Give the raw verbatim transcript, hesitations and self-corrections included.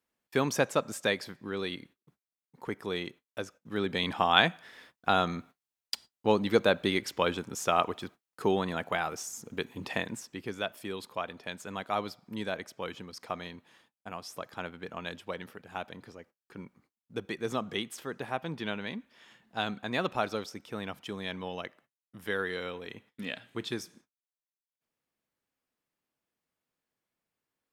film sets up the stakes really quickly as really being high. Um, well, you've got that big explosion at the start, which is cool, and you're like, wow, this is a bit intense, because that feels quite intense. And like I was knew that explosion was coming, and I was like kind of a bit on edge waiting for it to happen, because I couldn't the beat there's not beats for it to happen. Do you know what I mean? Um, and the other part is obviously killing off Julianne Moore like very early. Yeah. Which is